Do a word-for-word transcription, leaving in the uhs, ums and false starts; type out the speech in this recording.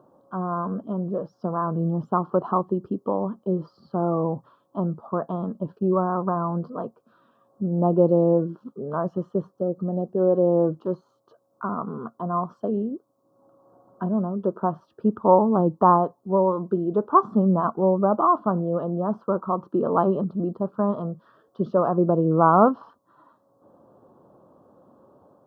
um, and just surrounding yourself with healthy people is so important. If you are around like negative, narcissistic, manipulative, just, um, and I'll say, I don't know, depressed people, like that will be depressing, that will rub off on you. And yes, we're called to be a light and to be different and to show everybody love.